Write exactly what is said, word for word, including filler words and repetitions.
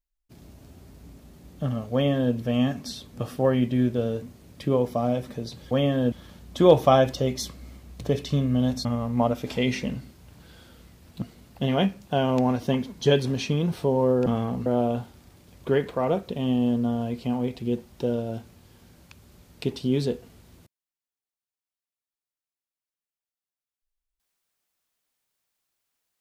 uh, way in advance before you do the two oh five, because way in two oh five takes fifteen minutes uh, modification. Anyway, I want to thank Jed's Machine for um, a great product, and uh, I can't wait to get uh, get to use it.